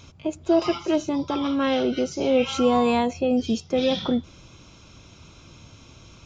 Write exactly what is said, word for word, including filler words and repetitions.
Esto representa la maravillosa diversidad de Asia en su historia, cultura y tradiciones.